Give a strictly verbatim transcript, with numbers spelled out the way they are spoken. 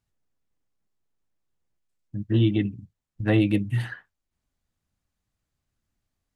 زي جدا. زي جدا.